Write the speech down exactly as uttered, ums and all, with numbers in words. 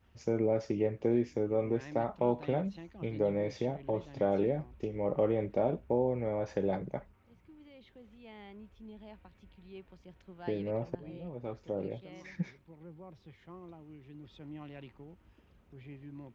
Entonces la siguiente dice, ¿dónde Ouais, mais está toi, Auckland, l'entretien, quand j'ai dit que je Indonesia, vais lever la Australia, musique. Timor Oriental o Nueva Zelanda? Est-ce que vous avez choisi un itinéraire particulier pour ces Sí, retrouvailles avec Nueva la Zelanda marée o es Australia. autrichienne? Pour revoir ce champ là où je nous semis les haricots, où j'ai vu mon